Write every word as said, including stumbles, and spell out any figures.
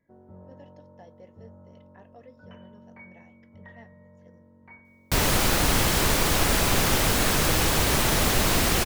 Byddai'r dodau byrfyfyr a'r oreuon y nofel Gymraeg yn nhrefn y teulu.